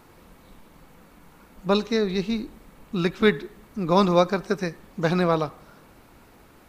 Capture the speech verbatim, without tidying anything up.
बल्कि यही लिक्विड गोंद हुआ करते थे, बहने वाला,